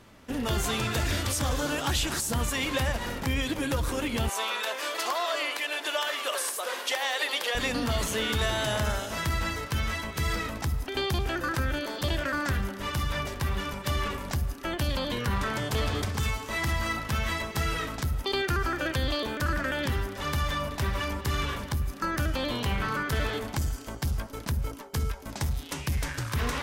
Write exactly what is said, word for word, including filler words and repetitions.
Naz ilə çalır aşıq saz ilə, bülbül oxur yaz ilə. Tay günüdür ay dostlar, gəlin gəlin naz ilə.